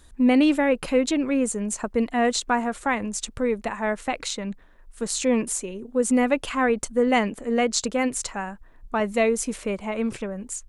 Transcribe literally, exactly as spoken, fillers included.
Many very cogent reasons have been urged by her friends to prove that her affection for Struensee was never carried to the length alleged against her by those who feared her influence.